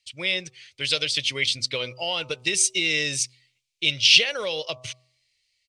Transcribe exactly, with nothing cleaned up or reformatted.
wind. There's other situations going on, but this is in general a